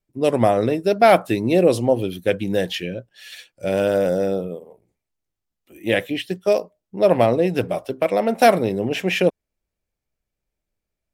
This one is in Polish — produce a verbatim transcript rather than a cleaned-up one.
normalnej debaty, nie rozmowy w gabinecie e, jakiejś, tylko normalnej debaty parlamentarnej. No myśmy się